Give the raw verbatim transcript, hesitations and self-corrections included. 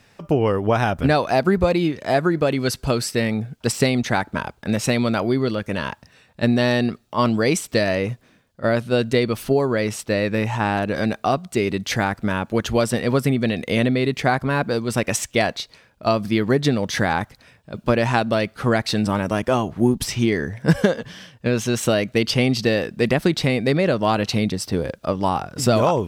Or what happened? No, everybody everybody was posting the same track map and the same one that we were looking at. And then on race day, or the day before race day, they had an updated track map, which wasn't, it wasn't even an animated track map. It was like a sketch of the original track, but it had like corrections on it, like, oh, whoops here. It was just like, they changed it. They definitely changed, they made a lot of changes to it, a lot. So, oh,